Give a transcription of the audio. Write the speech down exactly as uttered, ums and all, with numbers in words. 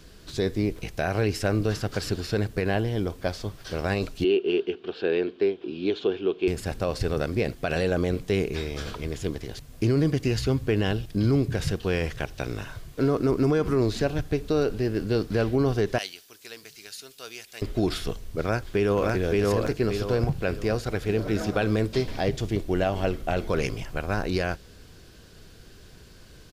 SETI está realizando esas persecuciones penales en los casos, ¿verdad?, en que eh, es procedente, y eso es lo que se ha estado haciendo también, paralelamente eh, en esa investigación. En una investigación penal nunca se puede descartar nada. No, no, no me voy a pronunciar respecto de, de, de, de algunos detalles, porque la investigación todavía está en curso, ¿verdad? Pero, pero, pero el que nosotros pero, hemos planteado se refieren principalmente a hechos vinculados al, a alcoholemia, ¿verdad? Y a